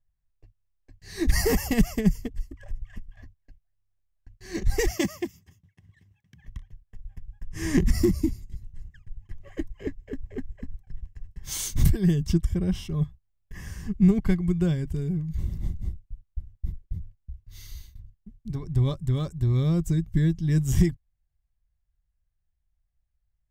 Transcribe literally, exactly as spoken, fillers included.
Блять, что-то хорошо. Ну, как бы, да, это... Два, два, двадцать пять лет за...